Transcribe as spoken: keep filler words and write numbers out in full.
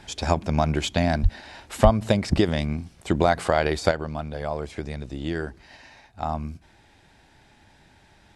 to help them understand from Thanksgiving through Black Friday, Cyber Monday, all the way through the end of the year. Um,